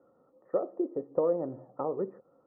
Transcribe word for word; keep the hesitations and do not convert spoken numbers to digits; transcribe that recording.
Trusty historian Al Richardson